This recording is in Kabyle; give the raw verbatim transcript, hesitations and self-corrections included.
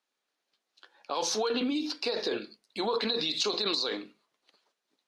Ɣef walim i t-kkaten, iwakken ad yettu timẓin.